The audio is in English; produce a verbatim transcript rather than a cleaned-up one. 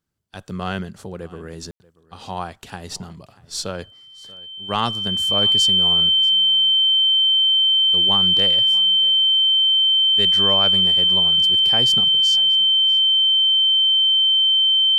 at the moment, for whatever reason, a higher case number. So rather than focusing on the one death, they're driving the headlines with case numbers.